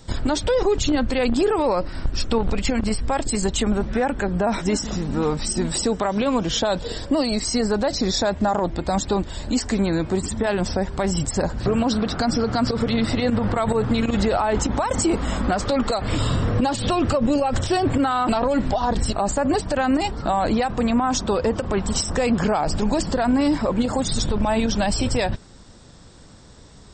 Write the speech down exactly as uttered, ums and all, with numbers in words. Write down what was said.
На что я очень отреагировала, что причем здесь партии, зачем этот пиар, когда здесь все, всю проблему решают, ну и все задачи решает народ, потому что он искренне и принципиален в своих позициях. Может быть, в конце концов, референдум проводят не люди, а эти партии. Настолько, настолько был акцент на, на роль партии. С одной стороны, я понимаю, что это политическая игра. С другой стороны, мне хочется, чтобы моя Южная Осетия